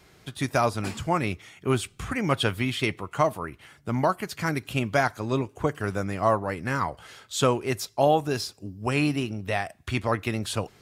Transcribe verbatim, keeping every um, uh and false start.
to two thousand twenty, it was pretty much a V-shaped recovery. The markets kind of came back a little quicker than they are right now. So it's all this waiting that people are getting so